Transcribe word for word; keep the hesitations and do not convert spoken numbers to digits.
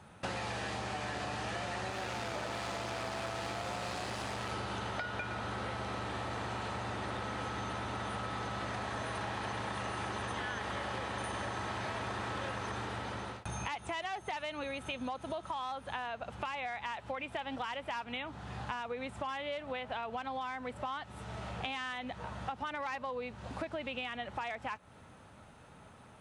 At ten oh seven, we received multiple calls of fire at forty-seven Gladys Avenue. Uh, we responded with a one alarm response, and upon arrival, we quickly began a fire attack.